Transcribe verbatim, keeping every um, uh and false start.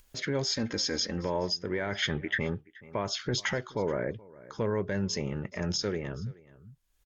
Industrial synthesis involves the reaction between phosphorus trichloride, chlorobenzene, and sodium.